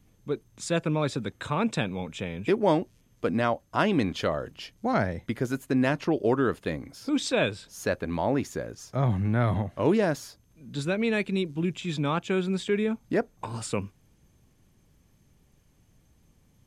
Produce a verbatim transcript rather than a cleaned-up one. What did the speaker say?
But Seth and Molly said the content won't change. It won't, but now I'm in charge. Why? Because it's the natural order of things. Who says? Seth and Molly says. Oh, no. Oh, yes. Does that mean I can eat blue cheese nachos in the studio? Yep. Awesome.